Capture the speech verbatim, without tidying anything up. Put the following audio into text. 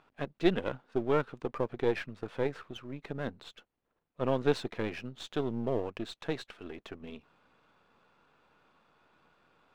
At dinner the work of the propagation of the faith was recommenced, and on this occasion still more distastefully to me.